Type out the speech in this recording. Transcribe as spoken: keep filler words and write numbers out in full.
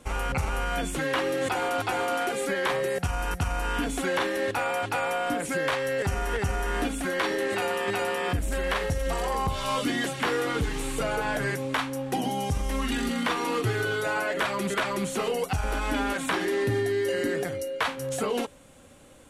I say, I say, I say, I say, I say, I say, all these girls excited. Ooh, you know they like I'm, I'm so I say, so